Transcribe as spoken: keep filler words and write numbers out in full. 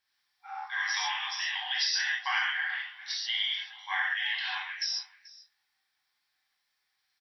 Arizona was the only state primary which Steve acquired any topics.